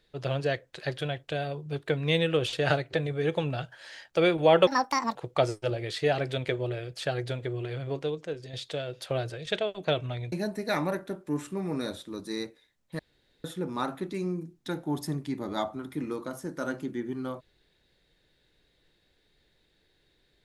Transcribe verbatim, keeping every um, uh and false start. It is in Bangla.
তো ধরেন যে এক- একজন একটা ওয়েবক্যাম নিয়ে নিল, সে আরেকটা নিবে এরকম না। তবে ওয়ার্ড অফ মাউথটা আমার খুব কাজে লাগে, সে আরেকজনকে বলে, সে আরেকজনকে বলে, এভাবে বলতে বলতে জিনিসটা ছড়া যায়, সেটাও খারাপ না কিন্তু। এখান থেকে আমার একটা প্রশ্ন মনে আসলো যে হ্যাঁ, আসলে মার্কেটিংটা করছেন কিভাবে? আপনার কি লোক আছে, তারা কি বিভিন্ন